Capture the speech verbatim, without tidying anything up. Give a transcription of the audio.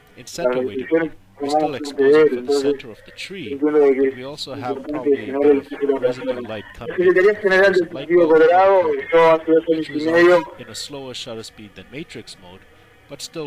it's center-weighted. We're still exposing from the center of the tree, but we also have probably a bit of residue light coming in. Light goes in a slower shutter speed than matrix mode, but still